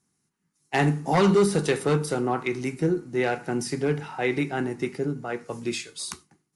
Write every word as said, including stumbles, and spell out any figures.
And although such efforts are not illegal, they are considered highly unethical by publishers.